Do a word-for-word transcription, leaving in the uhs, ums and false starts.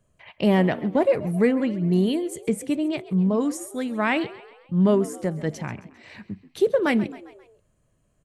And what it really means is getting it mostly right most of the time. Keep in mind,